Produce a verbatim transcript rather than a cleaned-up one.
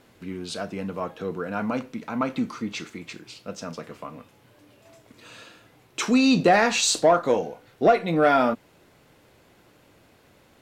reviews at the end of October, and I might be I might do creature features. That sounds like a fun one. Twee Dash Sparkle Lightning Round.